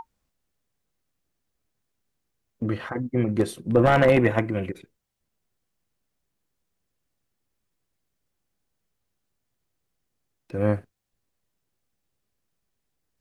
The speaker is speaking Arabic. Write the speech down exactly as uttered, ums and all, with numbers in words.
بيحجم الجسم بمعنى ايه بيحجم الجسم؟ تمام.